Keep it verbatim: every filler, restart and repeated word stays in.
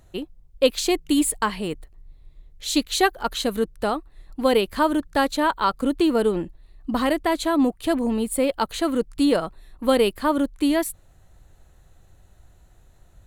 एकशे तीस आहेत. शिक्षक अक्षवृत्त व रेखावृत्ताच्या आकृतीवरून भारताच्या मुख्य भूमीचे अक्षवृत्तीय व रेखावृत्तीय